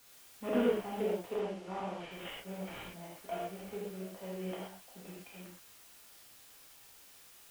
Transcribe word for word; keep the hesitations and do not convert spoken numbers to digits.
muri rusange abaturage babashije bishimira serivisi z'ubutabera ku gipimo